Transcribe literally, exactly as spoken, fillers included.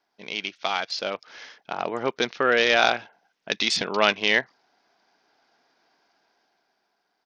and eighty-five. So uh, we're hoping for a, uh, a decent run here.